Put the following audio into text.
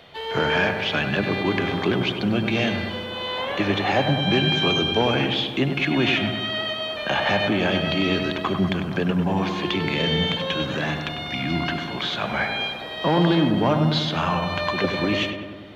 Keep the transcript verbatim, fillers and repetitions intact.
Perhaps I never would have glimpsed them again if it hadn't been for the boy's intuition, a happy idea that couldn't have been a more fitting end to that beautiful summer. Only one sound could have reached